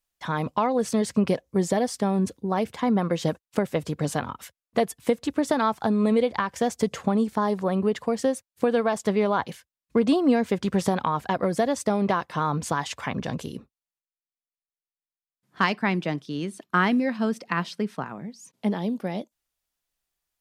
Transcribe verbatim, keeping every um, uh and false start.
time, our listeners can get Rosetta Stone's lifetime membership for fifty percent off. That's fifty percent off unlimited access to twenty-five language courses for the rest of your life. Redeem your fifty percent off at rosettastone.com slash crime junkie. Hi, Crime Junkies. I'm your host, Ashley Flowers. And I'm Britt.